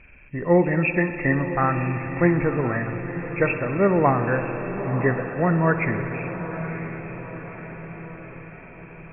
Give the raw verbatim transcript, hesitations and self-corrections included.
The old instinct came upon him to cling to the lamb just a little longer and give it one more chance.